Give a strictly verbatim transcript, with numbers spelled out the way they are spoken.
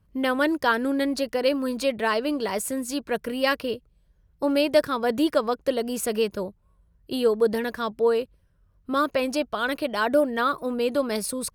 नवंनि क़ानूननि जे करे मुंहिंजे driving licence जी प्रक्रिया खे उमेद खां वधीक वक़्तु लॻी सघे थो। इहो ॿुधण खां पोइ मां पंहिंजे पाण खे ॾाढो नाउमेदो महसूसु